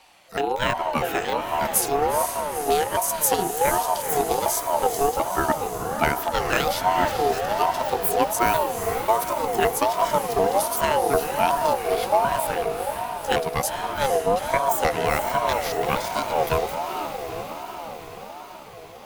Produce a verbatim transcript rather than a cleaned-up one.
Ein Reitverein hat Siemens mehr als zehntausend ziviles Motorradwagen, drei von den reichen Motorrädern reduziert sein, dürfte die tatsächliche Todeszahl noch erheblich höher sein, trete das Umweltkommissariat für Menschenrechte in Kampf.